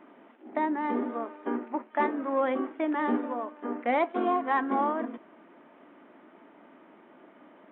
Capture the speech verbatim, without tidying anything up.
tamango, buscando ese mango que te haga amor.